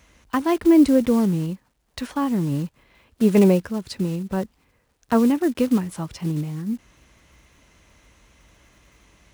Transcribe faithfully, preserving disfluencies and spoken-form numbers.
I like men to adore me, to flatter me, even to make love to me, but I would never give myself to any man.